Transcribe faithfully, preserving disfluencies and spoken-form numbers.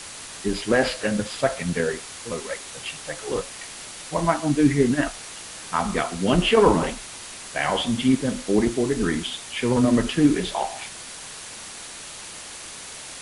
is less than the secondary flow rate. Let's just take a look. What am I going to do here now? I've got one chiller ring, one thousand G F M, forty-four degrees. Chiller number two is off.